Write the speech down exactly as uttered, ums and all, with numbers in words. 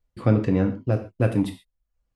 cuando tenían la, la atención.